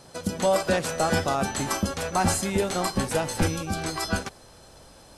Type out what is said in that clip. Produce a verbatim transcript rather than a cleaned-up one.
modesta parte, mas se eu não desafinho,